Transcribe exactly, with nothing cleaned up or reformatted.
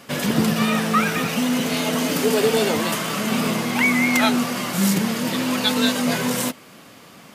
Coba coba coba. Bang, ini undang dulu.